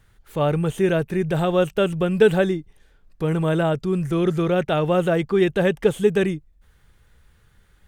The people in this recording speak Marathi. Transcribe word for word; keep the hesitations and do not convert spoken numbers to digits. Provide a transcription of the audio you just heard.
फार्मसी रात्री दहा वाजताच बंद झाली, पण मला आतून जोरजोरात आवाज ऐकू येताहेत कसले तरी.